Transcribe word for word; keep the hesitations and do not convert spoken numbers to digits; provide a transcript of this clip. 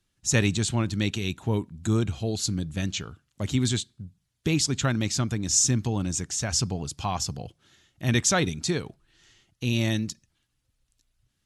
said he just wanted to make a, quote, good, wholesome adventure. Like he was just basically trying to make something as simple and as accessible as possible and exciting too. And